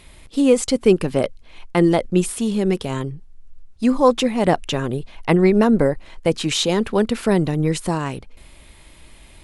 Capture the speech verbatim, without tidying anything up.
He is to think of it, and let me see him again. You hold your head up, Johnny, and remember that you shan't want a friend on your side.